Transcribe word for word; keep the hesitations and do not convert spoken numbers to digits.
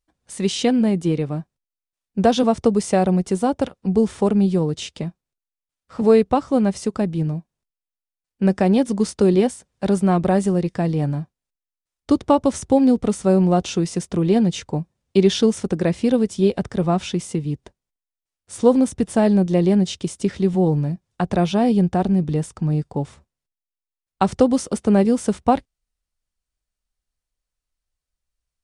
Священное дерево. Даже в автобусе ароматизатор был в форме елочки. Хвоей пахло на всю кабину. Наконец густой лес разнообразила река Лена. Тут папа вспомнил про свою младшую сестру Леночку и решил сфотографировать ей открывавшийся вид. Словно специально для Леночки стихли волны, отражая янтарный блеск маяков. Автобус остановился в парке.